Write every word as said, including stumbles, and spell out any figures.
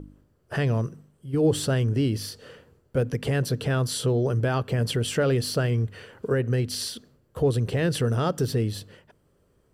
hang on, you're saying this, but the Cancer Council and Bowel Cancer Australia is saying red meat's causing cancer and heart disease.